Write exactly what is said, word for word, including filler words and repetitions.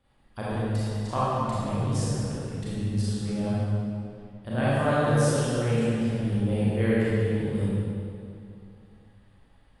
I've been talking to my niece, continued Sabrina, and I find that such an arrangement can be made very conveniently.